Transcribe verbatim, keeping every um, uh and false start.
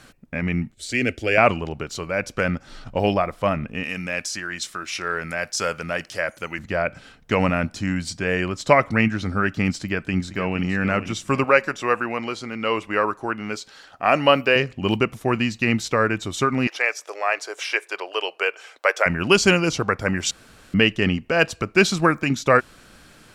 I mean, seeing it play out a little bit. So that's been a whole lot of fun in, in that series for sure. And that's uh, the nightcap that we've got going on Tuesday. Let's talk Rangers and Hurricanes to get things going here. Now, just for the record, so everyone listening knows, we are recording this on Monday, a little bit before these games started. So certainly a chance that the lines have shifted a little bit by the time you're listening to this or by the time you're make any bets. But this is where things start.